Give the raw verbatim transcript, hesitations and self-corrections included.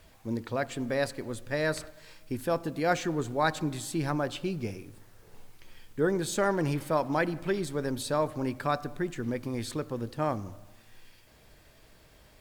When the collection basket was passed, he felt that the usher was watching to see how much he gave. During the sermon, he felt mighty pleased with himself when he caught the preacher making a slip of the tongue.